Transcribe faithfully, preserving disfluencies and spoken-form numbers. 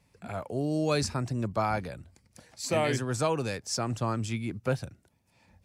are always hunting a bargain. So and as a result of that, sometimes you get bitten.